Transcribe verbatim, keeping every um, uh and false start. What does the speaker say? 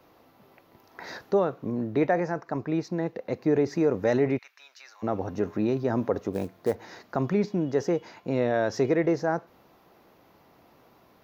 तो डेटा के साथ कंप्लीटनेस, एक्यूरेसी और वैलिडिटी तीन चीज़ होना बहुत ज़रूरी है, ये हम पढ़ चुके हैं। कंप्लीट जैसे सिक्योरिटी के साथ